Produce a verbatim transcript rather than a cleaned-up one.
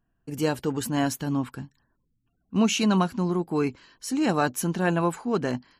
«Где автобусная остановка?» Мужчина махнул рукой. «Слева от центрального входа.